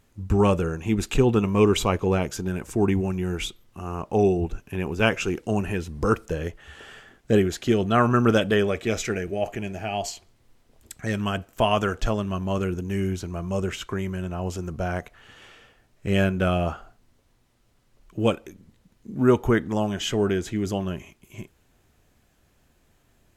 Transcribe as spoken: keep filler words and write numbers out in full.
brother, and he was killed in a motorcycle accident at forty-one years uh, old, and it was actually on his birthday that he was killed. And I remember that day like yesterday, walking in the house, and my father telling my mother the news, and my mother screaming, and I was in the back. And uh, what, real quick, long and short, is he was on a, he,